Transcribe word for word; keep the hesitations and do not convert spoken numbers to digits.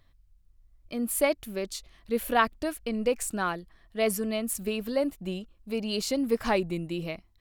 ਇਨਸੈਟ ਵਿੱਚ refractive index ਨਾਲ resonance wavelength ਦੀ variation ਵਿਖਾਈ ਦਿੰਦੀ ਹੈ।